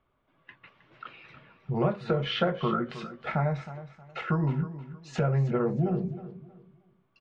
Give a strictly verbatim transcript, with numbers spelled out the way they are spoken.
Lots of shepherds passed through selling their wool.